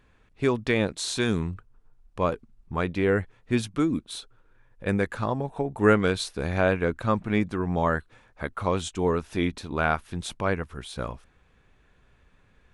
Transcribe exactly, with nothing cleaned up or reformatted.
He'll dance soon, but, my dear, his boots." And the comical grimace that had accompanied the remark had caused Dorothy to laugh in spite of herself.